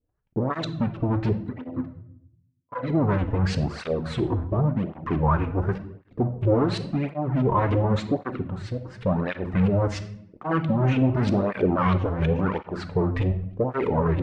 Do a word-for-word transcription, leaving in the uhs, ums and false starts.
Last report of the Every functional sensor will be provided with the worst people who are the most difficult to satisfy everything else, but usually does not allow them over at this quality, but they already